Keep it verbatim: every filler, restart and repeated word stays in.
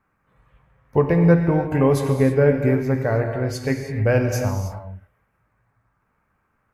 Putting the two close together gives a characteristic bell sound.